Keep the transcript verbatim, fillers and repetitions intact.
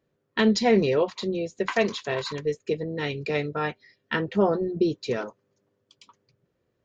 Antonio often used the French version of his given name, going by Antoine Beato.